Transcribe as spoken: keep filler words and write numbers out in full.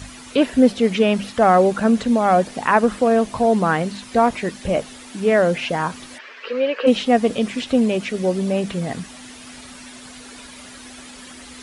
If Mister James Starr will come tomorrow to the Aberfoyle Coal Mines, Dochart Pit, Yarrow Shaft, communication of an interesting nature will be made to him.